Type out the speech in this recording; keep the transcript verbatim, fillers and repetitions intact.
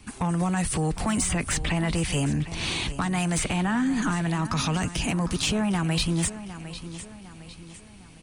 on one oh four point six Planet F M. My name is Anna, I'm an alcoholic, and we'll be chairing our meeting this